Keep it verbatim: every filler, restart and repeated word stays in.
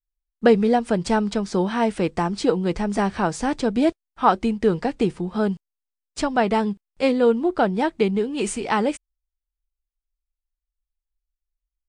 bảy mươi lăm phần trăm trong số hai phẩy tám triệu người tham gia khảo sát cho biết họ tin tưởng các tỷ phú hơn. Trong bài đăng, Elon Musk còn nhắc đến nữ nghị sĩ Alex